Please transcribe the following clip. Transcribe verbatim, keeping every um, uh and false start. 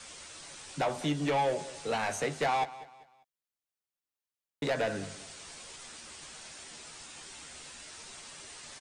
Đậu phim vô là sẽ cho gia đình